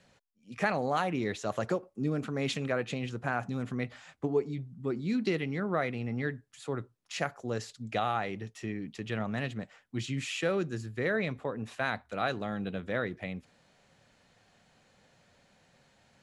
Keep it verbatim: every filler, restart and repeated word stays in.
you kind of lie to yourself like, oh, new information, got to change the path, new information. But what you, what you did in your writing and your sort of checklist guide to, to general management was you showed this very important fact that I learned in a very painful